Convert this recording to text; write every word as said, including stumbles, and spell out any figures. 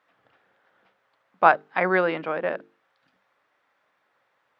But I really enjoyed it.